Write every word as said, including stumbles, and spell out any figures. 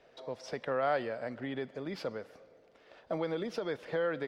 of Zechariah and greeted Elizabeth. And when Elizabeth heard the